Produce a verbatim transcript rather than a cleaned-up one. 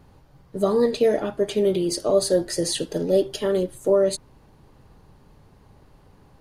Volunteer opportunities also exist with the Lake County Forest